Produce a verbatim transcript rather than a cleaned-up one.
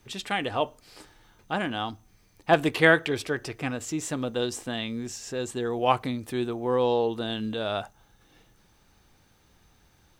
just trying to help, I don't know, have the characters start to kind of see some of those things as they're walking through the world. And uh,